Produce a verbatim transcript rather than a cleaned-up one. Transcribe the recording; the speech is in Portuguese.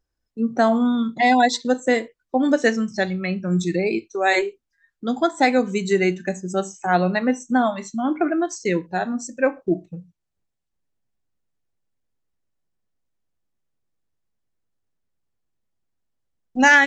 Então, é, eu acho que você, como vocês não se alimentam direito, aí não consegue ouvir direito o que as pessoas falam, né? Mas não, isso não é um problema seu, tá? Não se preocupa.